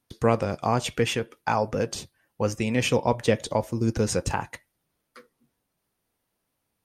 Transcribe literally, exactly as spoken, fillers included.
His brother, Archbishop Albert, was the initial object of Luther's attack.